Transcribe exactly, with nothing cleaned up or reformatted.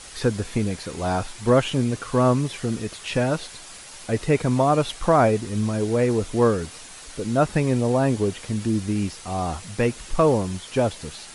said the phoenix at last, brushing the crumbs from its chest. "I take a modest pride in my way with words, but nothing in the language can do these, ah, baked poems justice.